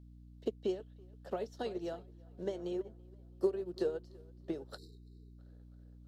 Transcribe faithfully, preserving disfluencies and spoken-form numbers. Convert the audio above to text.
pupur, croeshoelio, menyw, gwrywdod, buwch.